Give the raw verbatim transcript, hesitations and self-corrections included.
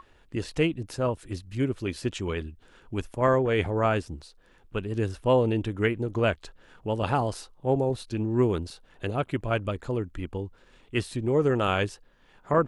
The estate itself is beautifully situated, with faraway horizons, but it has fallen into great neglect, while the house, almost in ruins, and occupied by colored people, is to northern eyes hard